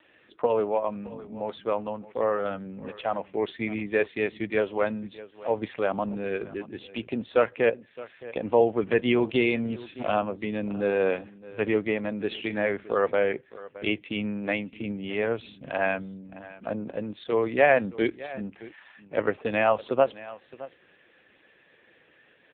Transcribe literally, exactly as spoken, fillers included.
It's probably what I'm most well known for. Um, the Channel four series, S E S Who Dares Wins. Obviously, I'm on the, the, the speaking circuit, get involved with video games. Um, I've been in the video game industry now for about eighteen, nineteen years. Um, and, and so, yeah, and books and everything else. So that's